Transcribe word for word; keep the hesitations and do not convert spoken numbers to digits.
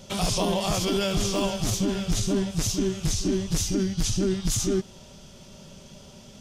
أبو عبد الله